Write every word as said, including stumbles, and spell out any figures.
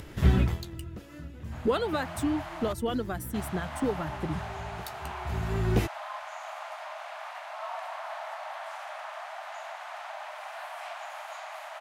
one over two plus one over six na two over three.